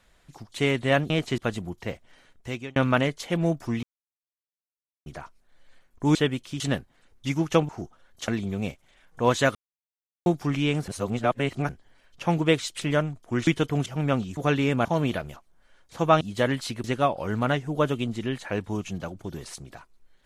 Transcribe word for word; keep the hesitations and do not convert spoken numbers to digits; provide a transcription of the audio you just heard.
국채에 대한 제집하지 못해 백여 년 만에 채무 분리입니다. 루셰비키 씨는 미국 정부 절 인용해 러시아가 채무 분리 행사성이라에 행한 천구백십칠 년 볼셰비크 통치혁명 이후 관리의 처음이라며 서방 이자를 지급제가 얼마나 효과적인지를 잘 보여준다고 보도했습니다.